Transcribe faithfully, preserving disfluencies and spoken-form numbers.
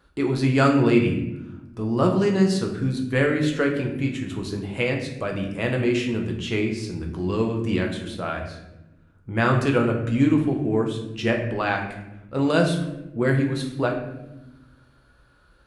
It was a young lady, the loveliness of whose very striking features was enhanced by the animation of the chase and the glow of the exercise. Mounted on a beautiful horse, jet black, unless where he was flecked